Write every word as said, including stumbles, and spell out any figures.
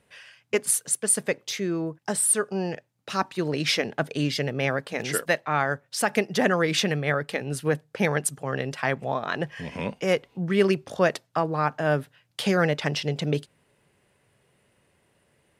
It's specific to a certain population of Asian Americans sure. that are second-generation Americans with parents born in Taiwan. Mm-hmm. It really put a lot of care and attention into making